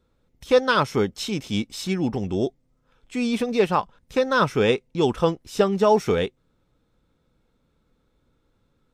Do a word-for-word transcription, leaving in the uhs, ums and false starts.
天钠水气体吸入中毒。据医生介绍，天钠水又称香蕉水。